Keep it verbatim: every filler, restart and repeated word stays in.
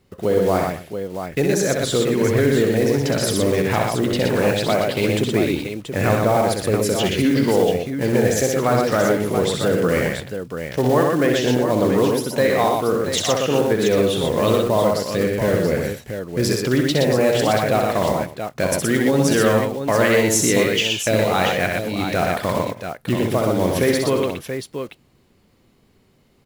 Way of life. Way of life. In this episode, you will hear the amazing testimony of how three ten Ranch life came to be, and how God has played such a huge role and been a centralized driving force of their brand. For more information on the ropes that they offer, instructional videos, or other products that they have paired with, visit three ten ranch life dot com. That's three ten R A N C H L I F E dot com. You can find them on Facebook,